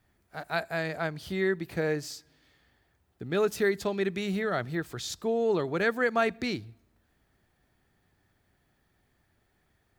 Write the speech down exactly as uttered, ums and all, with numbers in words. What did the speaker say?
I, I, I'm here because the military told me to be here, or I'm here for school, or whatever it might be.